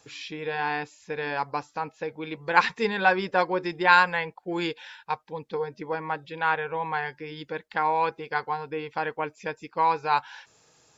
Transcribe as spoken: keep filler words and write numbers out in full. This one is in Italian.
riuscire a essere abbastanza equilibrati nella vita quotidiana, in cui appunto, come ti puoi immaginare, Roma è ipercaotica, quando devi fare qualsiasi cosa